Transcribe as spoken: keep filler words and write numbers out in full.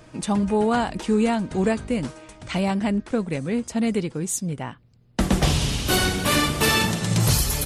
정보와 교양, 오락 등 다양한 프로그램을 전해드리고 있습니다.